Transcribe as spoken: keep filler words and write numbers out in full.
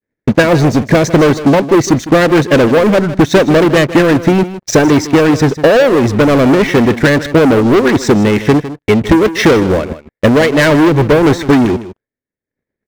To thousands of customers, monthly subscribers, and a one hundred percent money-back guarantee, Sunday Scaries has always been on a mission to transform a worrisome nation into a chill one. And right now, we have a bonus for you.